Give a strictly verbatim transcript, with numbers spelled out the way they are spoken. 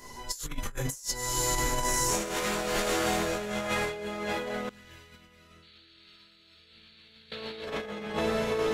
Sweet Prince.